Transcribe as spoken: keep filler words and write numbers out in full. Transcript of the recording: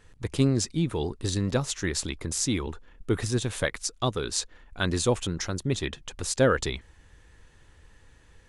The king's evil is industriously concealed because it affects others and is often transmitted to posterity.